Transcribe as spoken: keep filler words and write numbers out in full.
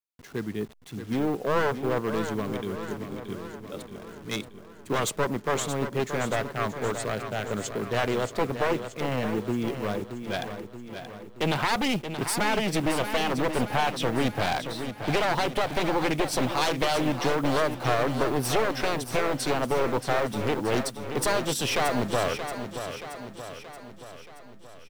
attribute it to you or whoever it is you want me to attribute it to. It doesn't matter to me. If you want to support me personally, patreon.com forward slash back underscore daddy. Let's take a break, and we'll be right back. In the hobby, it's not easy being a fan of ripping packs or repacks. We get all hyped up thinking we're going to get some high-value Jordan Love card, but with zero transparency on available cards and hit rates, it's all just a shot in the dark.